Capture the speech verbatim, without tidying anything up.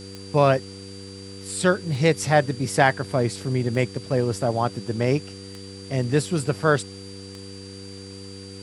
but certain hits had to be sacrificed for me to make the playlist I wanted to make. And this was the first